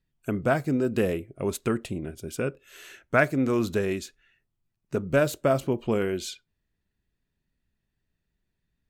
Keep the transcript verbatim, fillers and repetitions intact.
And back in the day, I was thirteen, as I said. Back in those days, the best basketball players